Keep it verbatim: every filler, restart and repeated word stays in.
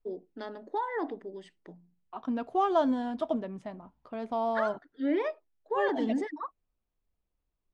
어, 나는 코알라도 보고 싶어. 아, 근데 코알라는 조금 냄새나. 그래서 왜? 코알라 코알라 냄새 나?